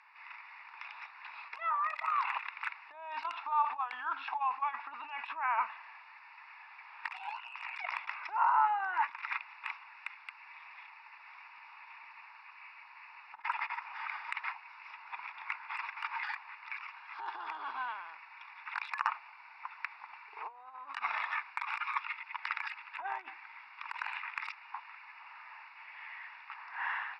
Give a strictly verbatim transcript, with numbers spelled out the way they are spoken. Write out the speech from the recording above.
Yeah, right now! Hey, that's foul play. You're disqualified for the next round. Ah! Hey!